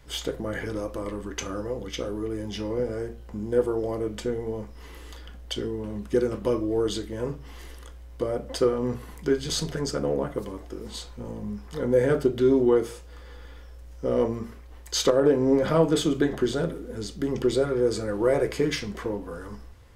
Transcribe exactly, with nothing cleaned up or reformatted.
stick my head up out of retirement, which I really enjoy. I never wanted to uh, to uh, get into bug wars again, but um, there's just some things I don't like about this, um, and they have to do with um, starting how this was being presented as being presented as an eradication program.